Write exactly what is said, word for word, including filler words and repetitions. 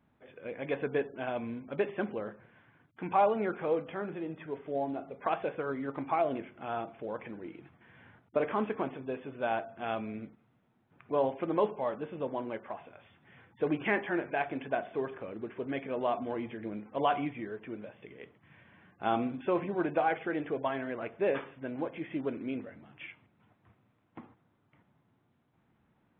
I guess, a bit, um, a bit simpler. Compiling your code turns it into a form that the processor you're compiling it uh, for can read. But a consequence of this is that, um, well, for the most part, this is a one-way process. So we can't turn it back into that source code, which would make it a lot more easier to, a lot easier to investigate. Um, so if you were to dive straight into a binary like this, then what you see wouldn't mean very much.